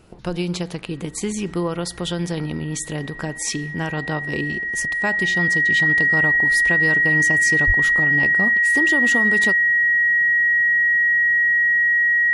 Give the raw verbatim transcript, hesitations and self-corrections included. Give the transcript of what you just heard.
podjęcia takiej decyzji było rozporządzenie ministra edukacji narodowej z dwa tysiące dziesiątego roku w sprawie organizacji roku szkolnego, z tym, że muszą być